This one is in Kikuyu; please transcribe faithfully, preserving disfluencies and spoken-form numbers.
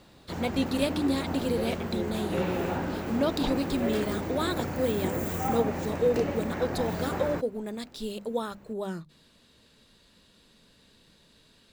na ndingĩrĩa nginya ndigĩrĩre ndinaiywo no kĩhiũ gĩkĩmĩra waga kũrĩa no gũkua ũgũkua na ũtonga ũgũkũguna nakĩ wakua.